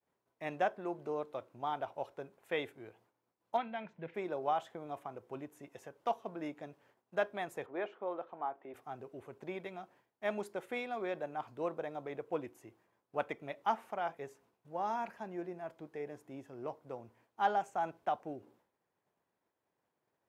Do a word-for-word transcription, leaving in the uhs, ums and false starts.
En dat loopt door tot maandagochtend vijf uur. Ondanks de vele waarschuwingen van de politie is het toch gebleken dat men zich weer schuldig gemaakt heeft aan de overtredingen en moesten velen weer de nacht doorbrengen bij de politie. Wat ik mij afvraag is, waar gaan jullie naartoe tijdens deze lockdown? Alasan tapu.